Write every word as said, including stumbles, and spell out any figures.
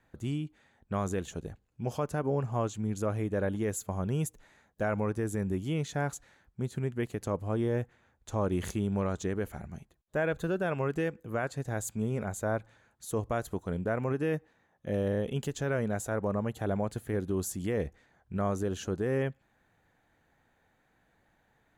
دی نازل شده. مخاطب اون حاج میرزا حیدرعلی اصفهانی است. در مورد زندگی این شخص میتونید به کتاب‌های تاریخی مراجعه بفرمایید. در ابتدا در مورد وجه تسمیه این اثر صحبت بکنیم. در مورد اینکه چرا این اثر با نام کلمات فردوسیه نازل شده،